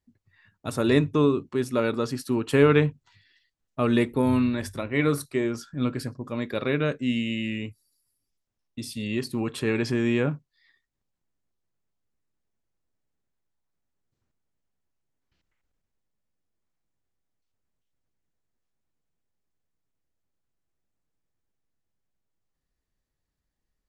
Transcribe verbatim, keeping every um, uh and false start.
a Salento, pues la verdad sí estuvo chévere. Hablé con extranjeros, que es en lo que se enfoca mi carrera, y, y sí, estuvo chévere ese día.